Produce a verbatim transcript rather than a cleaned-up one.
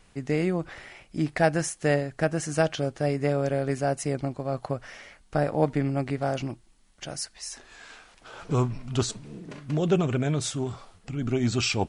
ideju i kada ste, kada se začela ta ideja o realizaciji jednog ovako pa obimnog i važnog časopisa? Dos, moderna vremena su prvi broj izašao